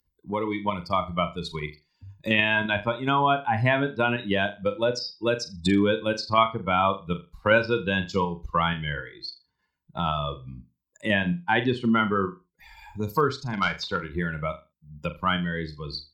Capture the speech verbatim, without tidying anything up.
what do we want to talk about this week? And I thought, you know what? I haven't done it yet, but let's let's do it. Let's talk about the presidential primaries. Um, and I just remember the first time I started hearing about the primaries was